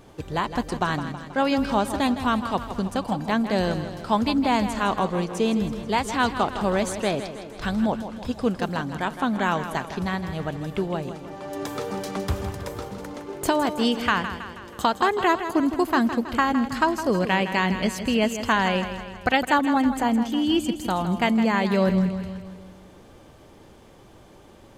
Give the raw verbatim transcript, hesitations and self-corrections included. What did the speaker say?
และปัจจุบันเรายังขอแสดงความขอบคุณเจ้าของดั้งเดิมของดินแดนชาวออเบอริจินและชาวเกาะ Torres Strait ทั้งหมดที่คุณกำลังรับฟังเราจากที่นั่นในวันนี้ด้วยสวัสดีค่ะขอต้อนรับคุณผู้ฟังทุกท่านเข้าสู่รายการ เอส บี เอส ไทยประจำวันจันทร์ที่ยี่สิบสองกันยายน